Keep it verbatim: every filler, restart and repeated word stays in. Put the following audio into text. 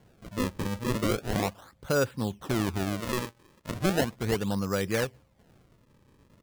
our personal call who, who wants to hear them on the radio?